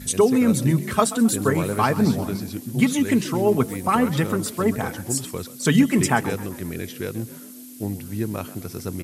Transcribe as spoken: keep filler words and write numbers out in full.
Stolium's new Custom Spray five in one gives you control with five different spray patterns, so you can tackle